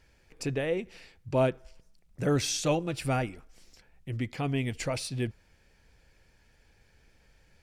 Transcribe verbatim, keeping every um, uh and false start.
today, but there's so much value in becoming a trusted